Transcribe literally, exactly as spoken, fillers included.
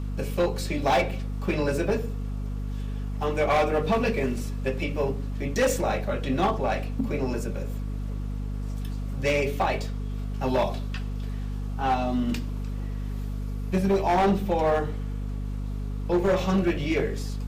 the folks who like Queen Elizabeth, and there are the Republicans, the people who dislike or do not like Queen Elizabeth. They fight a lot. Um, this has been on for over a hundred years.